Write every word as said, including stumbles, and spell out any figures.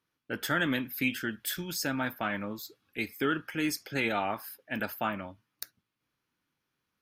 The tournament featured two semifinals, a third-place play-off, and a final.